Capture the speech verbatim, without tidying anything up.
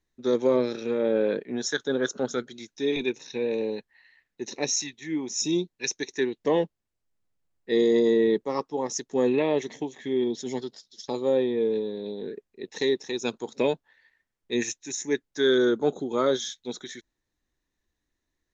d'avoir euh, une certaine responsabilité, d'être euh, d'être assidu aussi, respecter le temps. Et par rapport à ces points-là, je trouve que ce genre de, de travail euh, est très, très important. Et je te souhaite euh, bon courage dans ce que tu